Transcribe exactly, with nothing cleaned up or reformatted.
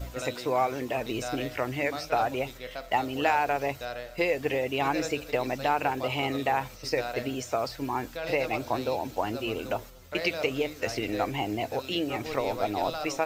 sexualundervisning från högstadiet där min lärare, högröd i ansiktet och med darrande händer, försökte visa oss hur man trädde en kondom på en dildo. Vi tyckte jättesynd om henne och ingen frågade något. Vi satt